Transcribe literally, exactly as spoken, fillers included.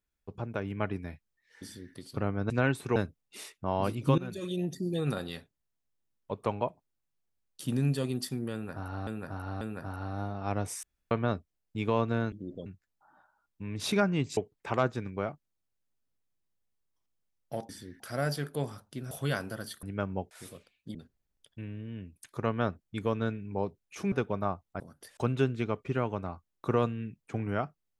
판다 이 말이네. 그치, 그치. 그러면 지날수록 어 이게 이거는 기능적인 측면은 아니야. 어떤 거? 기능적인 측면은 아니야. 아, 는 아, 아니야. 아, 알았어. 그러면 이거는 이거. 음, 음, 시간이 쭉 달아지는 거야? 어, 그치. 달아질 것 같긴 하- 거의 안 달아질 것 아니면 뭐 같아. 이거. 이는 음, 그러면 이거는 뭐 충되거나 아니, 것 같아. 건전지가 필요하거나 그런 종류야?